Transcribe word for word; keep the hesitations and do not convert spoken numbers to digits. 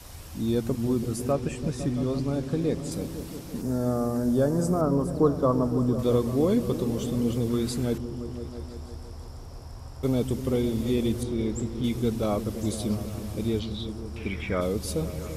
И это будет достаточно серьезная коллекция. Я не знаю, насколько она будет дорогой, потому что нужно выяснять по интернету, проверить, какие года, допустим, реже встречаются.